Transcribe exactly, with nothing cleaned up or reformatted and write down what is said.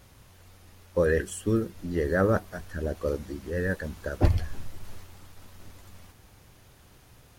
Por el sur llegaba hasta la cordillera Cantábrica.